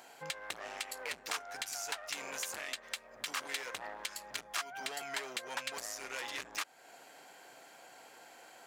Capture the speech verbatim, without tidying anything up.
É dor que desatina sem doer. De tudo ao meu amor serei a ti.